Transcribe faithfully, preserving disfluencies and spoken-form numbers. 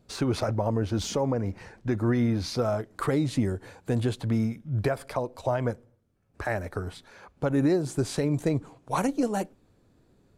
suicide bombers is so many degrees uh, crazier than just to be death cult climate panickers. But it is the same thing. Why don't you let